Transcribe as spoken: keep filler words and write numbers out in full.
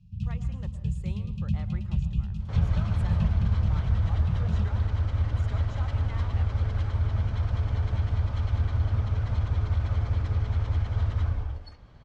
Pricing that's the same for every customer. So don't settle. Find a market for Strut and start shopping now at